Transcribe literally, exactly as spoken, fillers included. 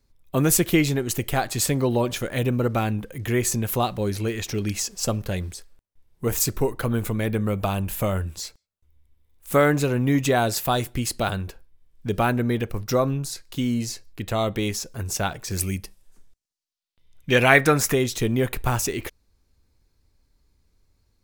On this occasion it was to catch a single launch for Edinburgh band Grace and the Flatboys' latest release, Sometimes, with support coming from Edinburgh band Ferns. Ferns are a new jazz five-piece band. The band are made up of drums, keys, guitar, bass and sax as lead. They arrived on stage to a near capacity